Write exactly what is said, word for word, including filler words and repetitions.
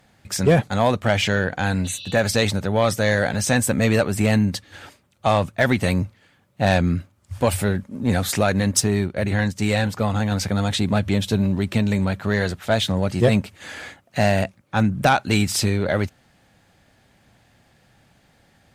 And, yeah. and all the pressure and the devastation that there was there, and a sense that maybe that was the end of everything. Um, but for, you know, sliding into Eddie Hearn's D Ms, going, hang on a second, I'm actually might be interested in rekindling my career as a professional. What do you yeah. think? Uh, and that leads to everything.